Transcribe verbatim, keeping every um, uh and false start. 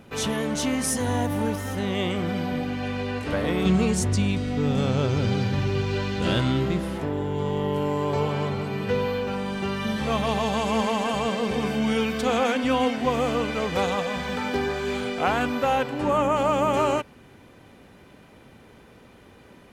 Changes everything. Pain is deeper than before. Love will turn your world around, and that world